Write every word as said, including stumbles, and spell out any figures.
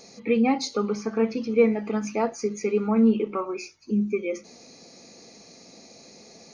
Принять, чтобы сократить время трансляции церемоний и повысить интерес.